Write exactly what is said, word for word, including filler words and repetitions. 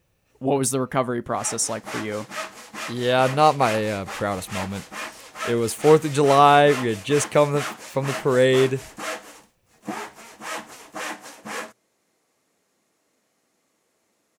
What was the recovery process like for you? Yeah, not my uh, proudest moment. It was fourth of July. We had just come from the parade.